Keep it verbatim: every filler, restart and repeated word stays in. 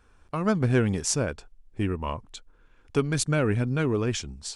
"I remember hearing it said," he remarked, "that Miss Mary had no relations."